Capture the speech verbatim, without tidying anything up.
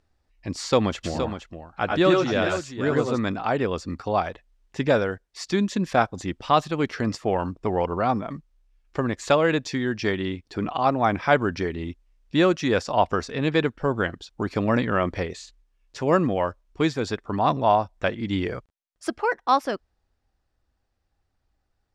and so much more. So much more. At, At B L G S, realism, realism and idealism collide. Together, students and faculty positively transform the world around them. From an accelerated two-year J D to an online hybrid J D, B L G S offers innovative programs where you can learn at your own pace. To learn more, please visit vermont law dot e d u. Support also